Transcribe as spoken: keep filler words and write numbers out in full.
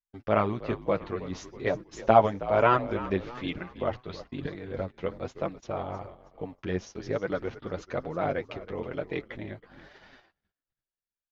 imparato tutti e quattro gli stili, stavo imparando il delfino, il quarto stile, che peraltro è abbastanza complesso sia per l'apertura scapolare che proprio per la tecnica.